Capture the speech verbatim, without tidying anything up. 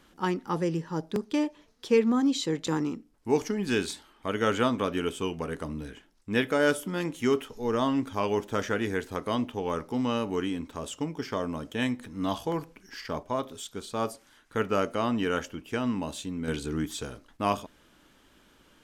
Այն ավելի հատուկ է Քերմանի շրջանին։ Ողջույն ձեզ հարգարժան ռադիոլսող բարեկամներ: Ներկայացնում ենք «յոթ օրանգ» հաղորդաշարի հերթական թողարկումը, որի ընթացքում կշարունակենք նախորդ շաբաթ սկսած քրդական երաժշտության մասին մեր զրույցը: Նախ